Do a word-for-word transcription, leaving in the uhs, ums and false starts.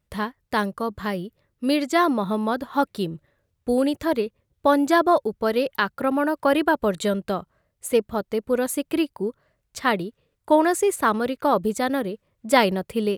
ତଥା ତାଙ୍କ ଭାଇ ମିର୍ଜା ମହମ୍ମଦ୍ ହକିମ୍ ପୁଣି ଥରେ ପଞ୍ଜାବ ଉପରେ ଆକ୍ରମଣ କରିବା ପର୍ଯ୍ୟନ୍ତ ସେ ଫତେପୁର ସିକ୍ରିକୁ ଛାଡ଼ି କୌଣସି ସାମରିକ ଅଭିଯାନରେ ଯାଇନଥିଲେ ।